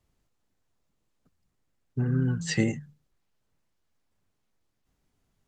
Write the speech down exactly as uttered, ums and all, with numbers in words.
Mm, sí.